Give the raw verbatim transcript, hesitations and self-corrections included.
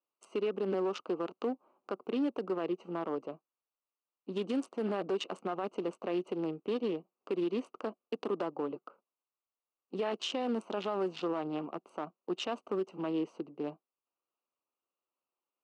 с серебряной ложкой во рту, как принято говорить в народе. Единственная дочь основателя строительной империи, карьеристка и трудоголик. Я отчаянно сражалась с желанием отца участвовать в моей судьбе.